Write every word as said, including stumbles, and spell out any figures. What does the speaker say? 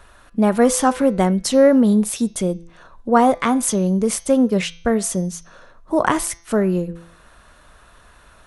Never suffer them to remain seated while answering distinguished persons who ask for you.